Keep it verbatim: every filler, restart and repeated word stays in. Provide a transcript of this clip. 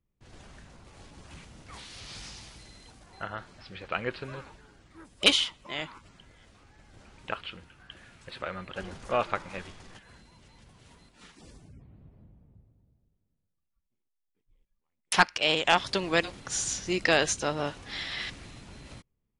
Aha, hast du mich jetzt angezündet? Ich? Nee. Ich dachte schon. Ich habe einmal brennen. Oh, fucking heavy. Fuck ey, Achtung, wenn Sieger ist da.